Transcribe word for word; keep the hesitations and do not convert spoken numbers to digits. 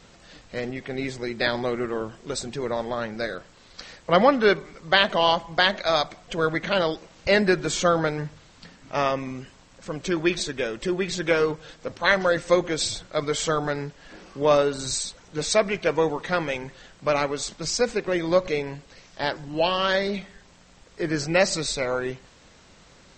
and you can easily download it or listen to it online there. But I wanted to back off, back up to where we kind of ended the sermon um, from two weeks ago. Two weeks ago, the primary focus of the sermon was the subject of overcoming, but I was specifically looking at why it is necessary